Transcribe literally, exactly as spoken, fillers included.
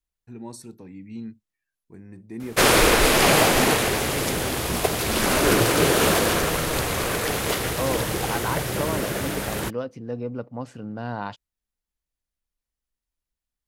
أهل مصر طيبين وإن الدنيا اه على عكس طبعا الافلام بتاعت دلوقتي اللي جايب لك مصر انها